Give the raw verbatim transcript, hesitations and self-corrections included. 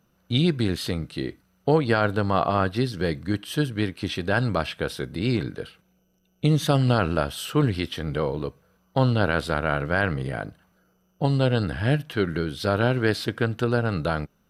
İyi bilsin ki o yardıma aciz ve güçsüz bir kişiden başkası değildir. İnsanlarla sulh içinde olup onlara zarar vermeyen, onların her türlü zarar ve sıkıntılarından